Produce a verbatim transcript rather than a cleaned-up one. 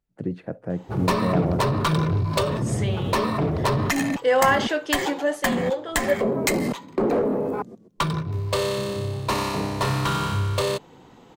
crítica técnica dela. Sim. Eu acho que, tipo assim, um dos...